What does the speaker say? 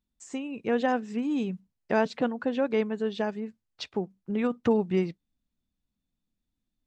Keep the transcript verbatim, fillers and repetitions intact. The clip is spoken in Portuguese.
Sim, eu já vi. Eu acho que eu nunca joguei, mas eu já vi, tipo, no YouTube.